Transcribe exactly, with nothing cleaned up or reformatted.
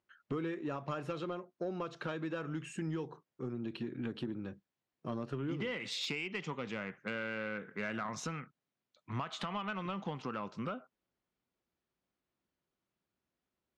Böyle ya Paris Saint-Germain on maç kaybeder lüksün yok önündeki rakibinde. Anlatabiliyor muyum? Bir de şeyi de çok acayip. Ee, yani Lens'ın maç tamamen onların kontrolü altında.